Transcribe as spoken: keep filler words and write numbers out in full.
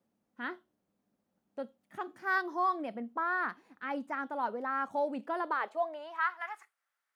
ฮะข้างๆห้องเนี่ยเป็นป้าไอจามตลอดเวลาโควิดก็ระบาดช่วงนี้ฮะแล้วถ้า